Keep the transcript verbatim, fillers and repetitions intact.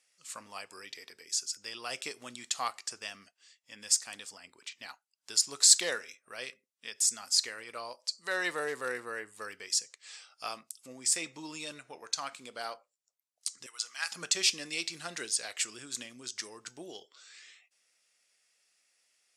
from library databases. They like it when you talk to them in this kind of language. Now, this looks scary, right? It's not scary at all. It's very, very, very, very, very basic. Um, when we say Boolean, what we're talking about, there was a mathematician in the eighteen hundreds, actually, whose name was George Boole.